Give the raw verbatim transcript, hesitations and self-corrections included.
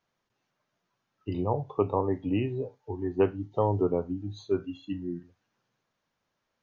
Il entre dans l'église où les habitants de la ville se dissimulent.